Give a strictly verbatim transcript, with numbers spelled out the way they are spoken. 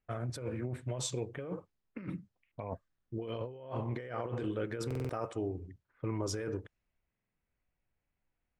انترفيو في مصر وكده. اه. وهو قام جاي عرض الجزمة بتاعته في المزاد وكده.